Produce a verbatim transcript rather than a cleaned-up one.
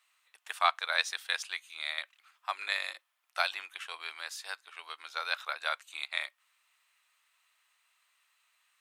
इत्तेफाक की राय से फ़ैसले किए हैं। हमने तालीम के शोबे में, सेहत के शोबे में ज़्यादा अखराजात किए हैं।